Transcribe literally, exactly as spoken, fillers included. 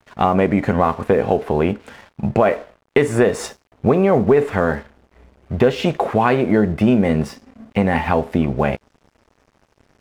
Uh, maybe you can rock with it, hopefully. But it's this. When you're with her, does she quiet your demons in a healthy way?